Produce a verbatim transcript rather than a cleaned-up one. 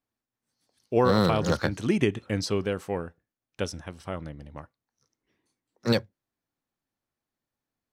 Or mm, a file that's okay. been deleted, and so therefore doesn't have a file name anymore. Yep.